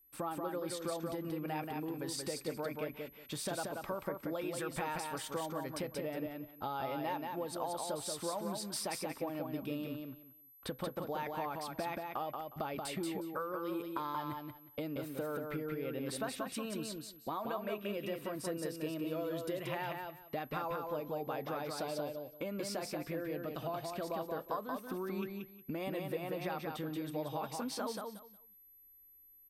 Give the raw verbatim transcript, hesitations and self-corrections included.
Front, literally, Strome didn't even have to move his stick to break it. Just set up a perfect laser pass for Stromer to tip it in. Uh, and that was also Strome's second point of the game to put the Blackhawks back up by two early on in the third period. And the special teams wound up making a difference in this game. The Oilers did have that power play goal by Draisaitl in the second period, but the Hawks killed off their other three man advantage opportunities while the Hawks themselves